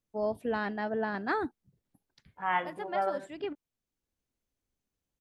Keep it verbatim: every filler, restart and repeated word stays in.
वो फलाना वलाना। फालतू मतलब मैं का। सोच रही हूँ कि